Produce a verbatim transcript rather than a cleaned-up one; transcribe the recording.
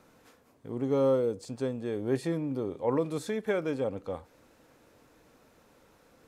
우리가 진짜 이제 외신도 언론도 수입해야 되지 않을까.